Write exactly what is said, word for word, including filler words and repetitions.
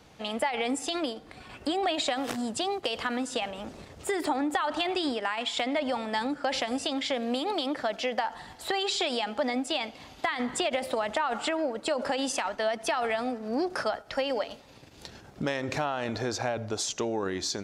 明在人心里，因为神已经给他们显明。自从造天地以来，神的永能和神性是明明可知的，虽是眼不能见，但借着所造之物就可以晓得，叫人无可推诿。Mankind has had the story since